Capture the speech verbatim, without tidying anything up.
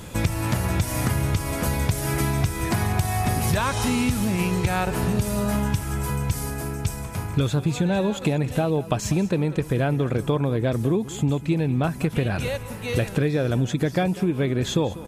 Los aficionados que han estado pacientemente esperando el retorno de Garth Brooks no tienen más que esperar. La estrella de la música country regresó